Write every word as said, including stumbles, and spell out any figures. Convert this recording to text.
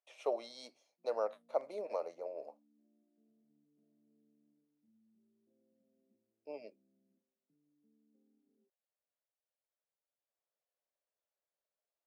兽医那边看病吗？这鹦鹉？嗯。